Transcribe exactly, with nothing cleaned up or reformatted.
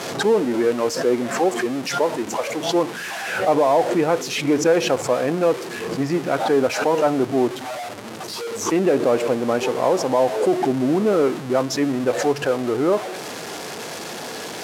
Strukturen, die wir in Ostbelgien vorfinden, Sportinfrastrukturen, aber auch, wie hat sich die Gesellschaft verändert, wie sieht aktuell das Sportangebot in der deutschsprachigen Gemeinschaft aus, aber auch pro Kommune, wir haben es eben in der Vorstellung gehört.